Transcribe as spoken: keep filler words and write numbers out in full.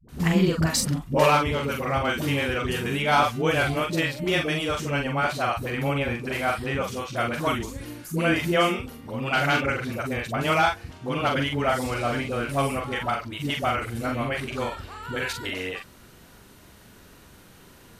a Helio Castro. Hola amigos del programa El Cine de lo que yo te diga, buenas noches, bienvenidos un año más a la ceremonia de entrega de los Oscars de Hollywood. Una edición con una gran representación española, con una película como El laberinto del fauno que participa representando a México, pero es que